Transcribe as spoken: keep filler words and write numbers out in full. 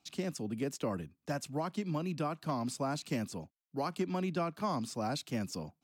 cancel to get started. That's rocketmoney.com slash cancel. rocketmoney.com slash cancel.